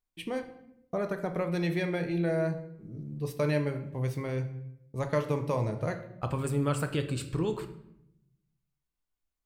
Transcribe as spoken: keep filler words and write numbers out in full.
ale tak naprawdę nie wiemy, ile dostaniemy, powiedzmy, za każdą tonę, tak? A powiedz mi, masz taki jakiś próg?